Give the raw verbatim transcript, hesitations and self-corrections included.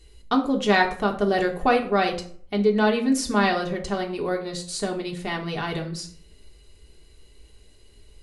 Uncle Jack thought the letter quite right and did not even smile at her telling the organist so many family items.